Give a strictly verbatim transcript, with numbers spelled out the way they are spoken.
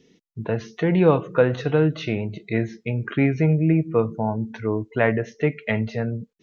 The study of cultural change is increasingly performed through kladistic engines.